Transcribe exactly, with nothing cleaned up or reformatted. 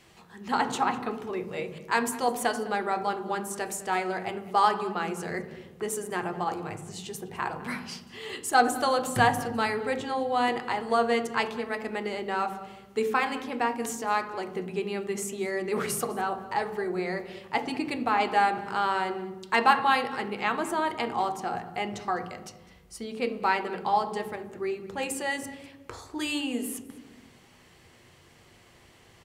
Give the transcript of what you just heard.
Not dry completely. I'm still obsessed with my Revlon One Step Styler and Volumizer. This is not a volumizer, this is just a paddle brush. So I'm still obsessed with my original one. I love it, I can't recommend it enough. They finally came back in stock like the beginning of this year. They were sold out everywhere. I think you can buy them on, I bought mine on Amazon and Ulta and Target. So you can buy them in all different three places. Please,